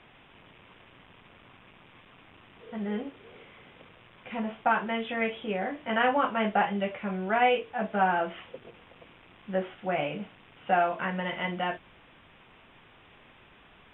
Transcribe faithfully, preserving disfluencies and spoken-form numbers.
And then kind of spot measure it here. And I want my button to come right above the suede. So I'm going to end up